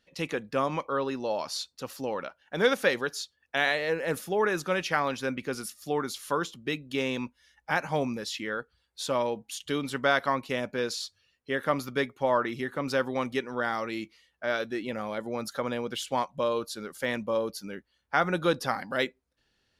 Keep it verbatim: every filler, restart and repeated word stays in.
take a dumb early loss to Florida. And they're the favorites. And, and Florida is going to challenge them because it's Florida's first big game at home this year. So students are back on campus. Here comes the big party. Here comes everyone getting rowdy. Uh, the, you know, everyone's coming in with their swamp boats and their fan boats, and they're having a good time, right?